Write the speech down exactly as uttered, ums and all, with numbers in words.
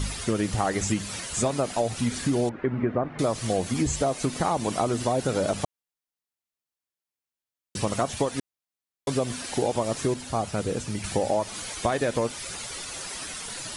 nur den Tagessieg, sondern auch die Führung im Gesamtklassement. Wie es dazu kam und alles weitere erfahren von Radsport, unserem Kooperationspartner, der ist nämlich vor Ort bei der Deutschen